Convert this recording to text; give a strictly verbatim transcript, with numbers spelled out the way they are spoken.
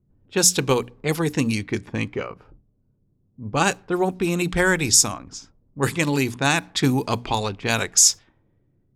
just about everything you could think of. But there won't be any parody songs. We're going to leave that to apologetics.